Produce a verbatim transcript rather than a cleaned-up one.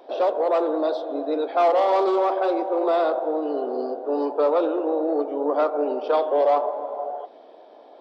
شطر المسجد الحرام وحيثما كنتم فولوا وجوهكم شطره